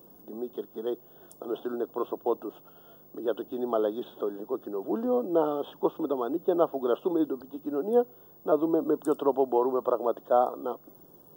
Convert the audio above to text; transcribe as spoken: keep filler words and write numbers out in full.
Μίκερ και λέει να με στείλουν εκπρόσωπό τους για το κίνημα αλλαγής στο Ελληνικό Κοινοβούλιο, να σηκώσουμε τα μανίκια, να αφουγκραστούμε την τοπική κοινωνία, να δούμε με ποιο τρόπο μπορούμε πραγματικά να